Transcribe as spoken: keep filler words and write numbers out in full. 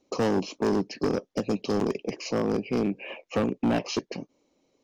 Cole's political eventually exiled him from Mexico.